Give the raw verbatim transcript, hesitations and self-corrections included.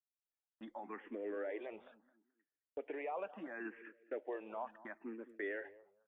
the other smaller islands. But the reality is that we're not getting the fare